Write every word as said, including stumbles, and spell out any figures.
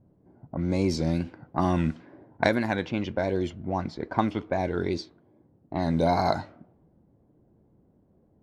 amazing. Um, I haven't had to change the batteries once. It comes with batteries, and uh,